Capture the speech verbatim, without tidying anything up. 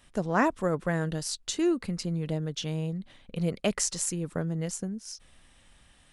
The lap robe round us, too, continued Emma Jane, in an ecstasy of reminiscence.